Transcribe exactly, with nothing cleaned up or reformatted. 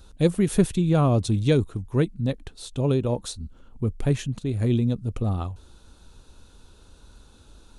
Every fifty yards a yoke of great-necked, stolid oxen were patiently hailing at the plough.